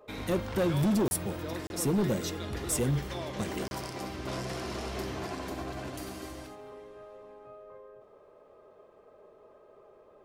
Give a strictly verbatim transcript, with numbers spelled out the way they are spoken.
Это видеоспорт. Всем удачи, всем побед!